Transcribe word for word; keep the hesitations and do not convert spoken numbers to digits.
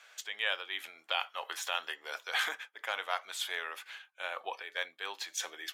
Yeah, that even that notwithstanding, the, the, the kind of atmosphere of uh, what they then built in some of these